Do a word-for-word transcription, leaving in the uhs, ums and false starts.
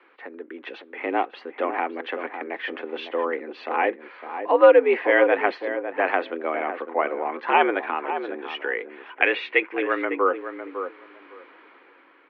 tend to be just pinups that don't have much of a connection to the story inside. Although, to be fair, that has to, that has been going on for quite a long time in the comics industry. I distinctly remember